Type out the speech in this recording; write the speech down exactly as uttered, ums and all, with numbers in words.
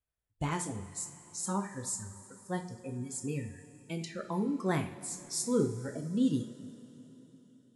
Basilisk saw herself reflected in this mirror, and her own glance slew her immediately.